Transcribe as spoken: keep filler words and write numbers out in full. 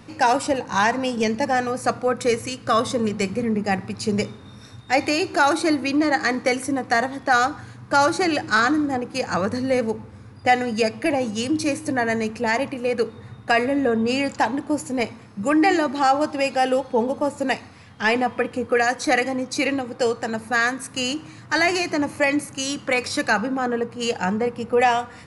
Kaushal army ఎంతగానో support చేసి కౌశల్ని దగ్గరుండి గడిపించింది. అయితే కౌశల్ విన్నర్ అని తెలిసిన తర్వాత కౌశల్ ఆనందానికి అవధుల్లేవు. తను ఎక్కడ ఏం చేస్తున్నాడనే క్లారిటీ లేదు. కళ్ళల్లో నీళ్లు తన్నుకొస్తున్నాయి, గుండెల్లో భావోద్వేగాలు పొంగుకొస్తున్నాయి. అయినప్పటికీ కూడా చెరగని చిరునవ్వుతో తన ఫ్యాన్స్కి అలాగే తన ఫ్రెండ్స్కి ప్రేక్షక అభిమానులకి అందరికీ కూడా